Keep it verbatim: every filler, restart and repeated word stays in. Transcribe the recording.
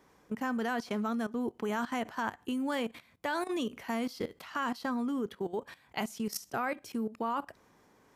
看不到前方的路，不要害怕，因为当你开始踏上路途 ，as you start to walk